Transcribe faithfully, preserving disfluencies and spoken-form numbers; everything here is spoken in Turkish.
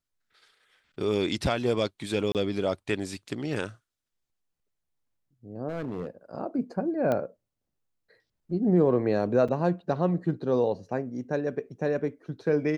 Ee, İtalya bak güzel olabilir, Akdeniz iklimi ya. Yani abi İtalya bilmiyorum ya. Bir daha daha daha mı kültürel olsa? Sanki İtalya İtalya pek kültürel değil